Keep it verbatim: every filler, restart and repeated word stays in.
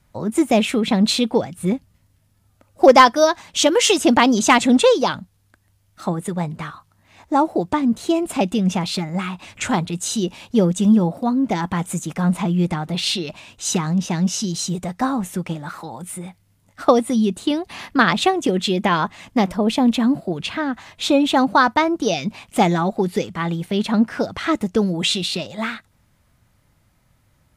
猴子在树上吃果子。虎大哥，什么事情把你吓成这样？猴子问道。老虎半天才定下神来，喘着气，又惊又慌地把自己刚才遇到的事详详细细地告诉给了猴子。猴子一听，马上就知道那头上长虎叉、身上画斑点，在老虎嘴巴里非常可怕的动物是谁啦。